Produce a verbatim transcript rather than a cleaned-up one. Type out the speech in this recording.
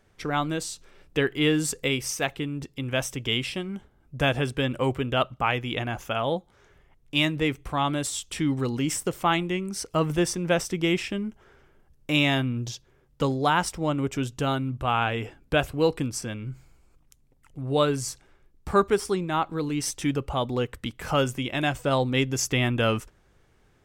around this. There is a second investigation that has been opened up by the N F L, and they've promised to release the findings of this investigation. And the last one, which was done by Beth Wilkinson, was purposely not released to the public because the N F L made the stand of,